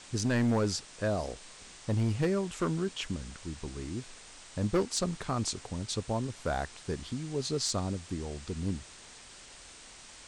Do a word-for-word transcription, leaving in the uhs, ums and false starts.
His name was El, and he hailed from Richmond, we believe, and built some consequence upon the fact that he was a son of the Old Dominion.